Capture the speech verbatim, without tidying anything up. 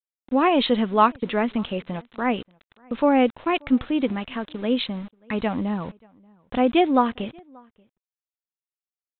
Why I should have locked the dressing case in a fright before I had quite completed my calculation, I don't know, but I did lock it.